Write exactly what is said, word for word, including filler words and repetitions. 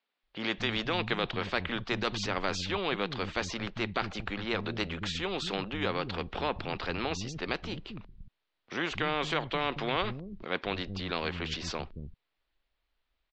Il est évident que votre faculté d'observation et votre facilité particulière de déduction sont dues à votre propre entraînement systématique. Jusqu'à un certain point, répondit-il en réfléchissant.